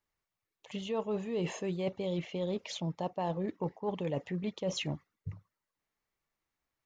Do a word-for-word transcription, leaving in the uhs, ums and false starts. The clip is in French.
Plusieurs revues et feuillets périphériques sont apparus au cours de la publication.